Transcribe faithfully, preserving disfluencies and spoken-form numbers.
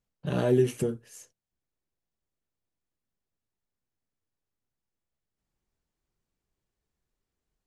Ah, listo.